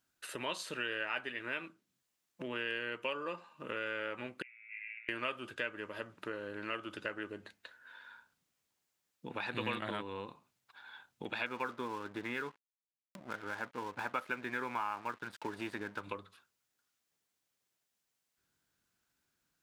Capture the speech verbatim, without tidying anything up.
في مصر عادل إمام، وبره آه، ممكن ليوناردو دي كابريو. بحب ليوناردو دي كابريو جدا. وبحب امم برضو انا وبحب برضو دينيرو. بحب بحب افلام دينيرو مع مارتن سكورسيزي جدا برضو.